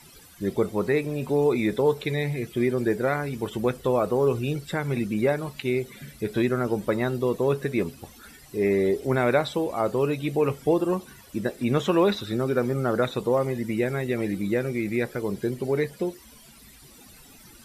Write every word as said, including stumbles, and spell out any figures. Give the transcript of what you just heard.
del cuerpo técnico y de todos quienes estuvieron detrás, y por supuesto a todos los hinchas melipillanos que estuvieron acompañando todo este tiempo. Eh, un abrazo a todo el equipo de Los Potros, y, y no solo eso, sino que también un abrazo a toda melipillana y a melipillano que hoy día está contento por esto,